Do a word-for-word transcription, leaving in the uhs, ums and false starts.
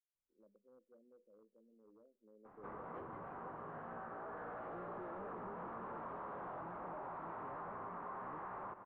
La persona que anda saber cuándo me llamas, no, no puedo.